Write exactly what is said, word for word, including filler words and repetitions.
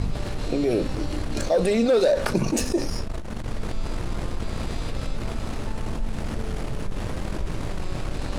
How do you know that?